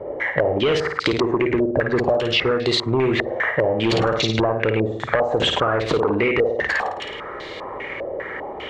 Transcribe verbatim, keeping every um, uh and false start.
And yes, keep the video thumbs up and share this news. And you are watching Blanco News. Subscribe for the latest.